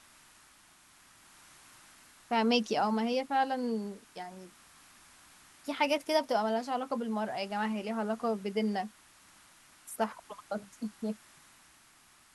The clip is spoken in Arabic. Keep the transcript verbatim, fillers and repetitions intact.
فهماكي اه، ما هي فعلا يعني في حاجات كده بتبقى ملهاش علاقة بالمرأة يا جماعة، هي ليها علاقة بديننا. صح ولا غلط؟